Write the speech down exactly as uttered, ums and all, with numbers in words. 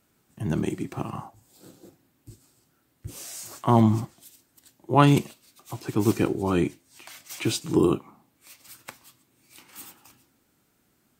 in the maybe pile. Um, white, I'll take a look at white. Just look.